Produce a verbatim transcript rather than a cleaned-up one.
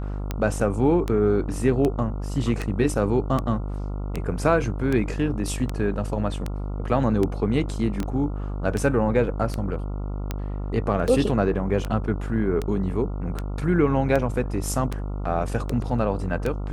bah ça vaut euh, zéro un. Si j'écris B, ça vaut un un. Et comme ça, je peux écrire des suites d'informations. Donc là, on en est au premier qui est du coup, on appelle ça le langage assembleur. Et par la okay. suite, on a des langages un peu plus euh, haut niveau. Donc plus le langage en fait est simple à faire comprendre à l'ordinateur,